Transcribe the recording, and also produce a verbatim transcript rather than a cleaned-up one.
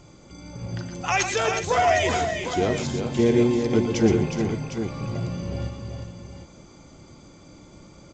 I said freeze! Just, just getting a drink. drink, drink.